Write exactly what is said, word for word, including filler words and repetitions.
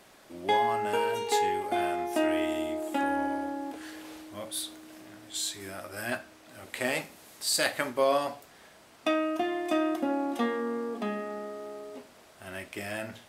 One and two and three, four. Oops, see that there. Okay, second bar. And again.